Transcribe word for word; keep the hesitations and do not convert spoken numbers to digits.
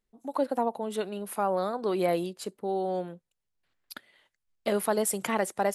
Uma coisa que eu tava com o Juninho falando, e aí, tipo, eu falei assim, cara, isso parece